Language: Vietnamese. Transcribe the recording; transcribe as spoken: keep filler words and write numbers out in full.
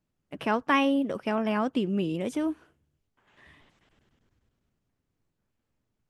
Khéo tay, độ khéo léo tỉ mỉ nữa chứ.